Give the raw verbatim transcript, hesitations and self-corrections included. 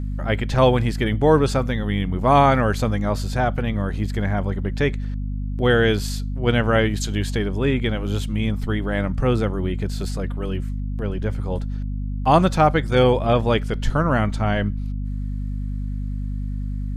I could tell when he's getting bored with something, or we need to move on, or something else is happening, or he's going to have like a big take. Whereas whenever I used to do State of League and it was just me and three random pros every week, it's just like really, really difficult. On the topic though of like the turnaround time,